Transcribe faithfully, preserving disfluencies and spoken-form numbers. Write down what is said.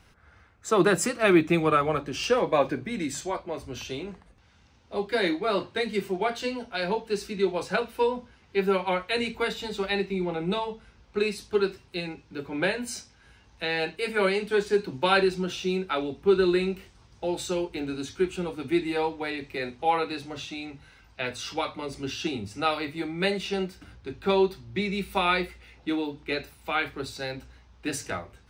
So that's it, everything what I wanted to show about the B D SWAT-MOS machine. Okay, well, thank you for watching. I hope this video was helpful. If there are any questions or anything you want to know, please put it in the comments. And if you're interested to buy this machine, I will put a link also in the description of the video where you can order this machine at SWAT-MOS Machines. Now, if you mentioned the code B D five, you will get five percent discount.